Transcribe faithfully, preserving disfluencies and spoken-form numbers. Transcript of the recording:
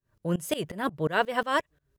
उनसे इतना बुरा व्यवहार।